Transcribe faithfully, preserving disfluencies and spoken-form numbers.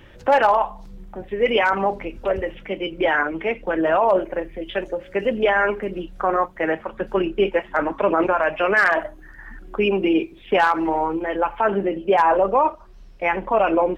però consideriamo che quelle schede bianche, quelle oltre seicento schede bianche, dicono che le forze politiche stanno provando a ragionare, quindi siamo nella fase del dialogo, è ancora lontano